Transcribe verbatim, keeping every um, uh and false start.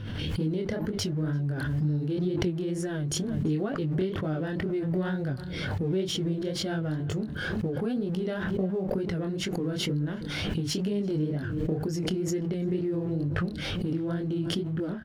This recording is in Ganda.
eneetabutibwanga mu ngeri etegeeza nti ewa ebbeetu abantu b'eggwanga oba ekibinja ky'abantu okwenyigira oba okwetaba mu kikolwa kyonna ekigenderera okuzikiriza eddembe ly'omuntu eriwandiikiddwa